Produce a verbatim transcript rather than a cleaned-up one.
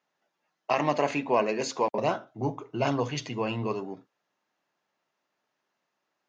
Arma-trafikoa legezkoa bada, guk lan logistikoa egingo dugu.